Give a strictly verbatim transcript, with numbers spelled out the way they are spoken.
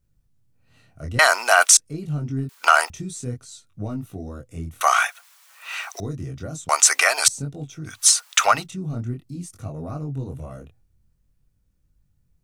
Again, that's eight hundred, nine two six, one four eight five. Or the address once again is Simple Truths, twenty-two hundred East Colorado Boulevard.